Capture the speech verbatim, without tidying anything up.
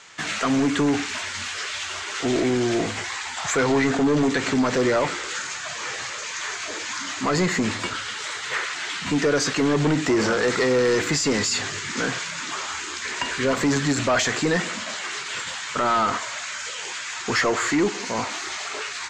Tá muito... O, o, o ferrugem comeu muito aqui o material. Mas enfim, o que interessa aqui não é boniteza, é, é eficiência, né? Já fiz o desbaste aqui, né? Pra puxar o fio, ó.